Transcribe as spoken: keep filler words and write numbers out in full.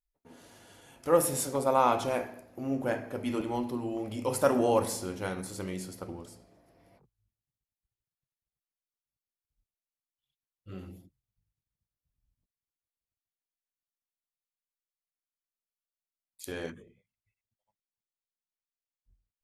Però stessa cosa là, cioè, comunque, capitoli molto lunghi. O Star Wars, cioè, non so se hai mai visto Star Wars. Mm. Sì.